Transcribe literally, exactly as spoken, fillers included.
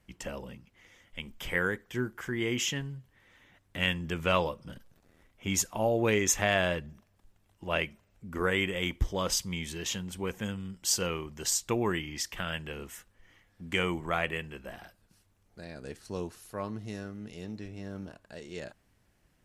storytelling and character creation and development. He's always had like grade A plus musicians with him, so the stories kind of go right into that. Yeah, they flow from him into him. Uh, yeah,